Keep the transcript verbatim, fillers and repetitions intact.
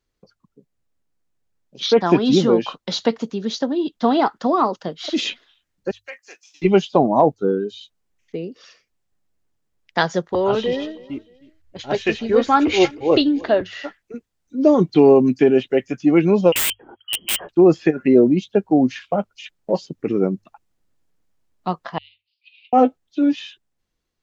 Estão em jogo. As expectativas estão, em, estão, em, estão altas. As expectativas estão altas? Sim. Estás a pôr que, as expectativas lá nos pinkers. Não estou a meter as expectativas nos outros. Estou a ser realista com os factos que posso apresentar. Ok. Factos